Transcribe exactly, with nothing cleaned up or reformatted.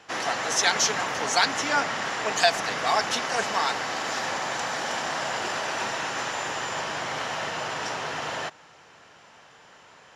Das ist ganz schön imposant hier und heftig, wa? Kickt euch mal an.